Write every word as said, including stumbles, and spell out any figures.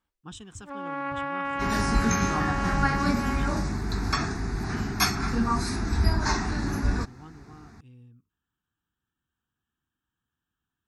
מה שנחשפנו אליו בשנה נורא נורא